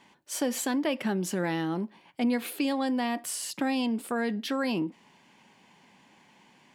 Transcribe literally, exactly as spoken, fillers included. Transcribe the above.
So Sunday comes around and you're feeling that strain for a drink.